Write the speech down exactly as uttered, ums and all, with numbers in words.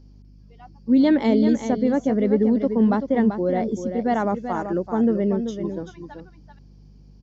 William Ellis sapeva che avrebbe dovuto combattere ancora e si preparava a farlo quando venne ucciso.